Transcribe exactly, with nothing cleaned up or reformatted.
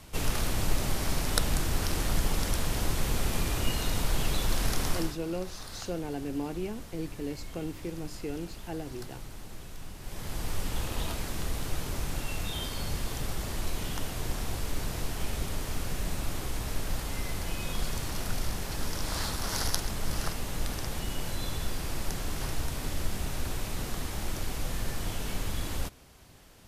Els olors són a la memòria el que les confirmacions a la vida.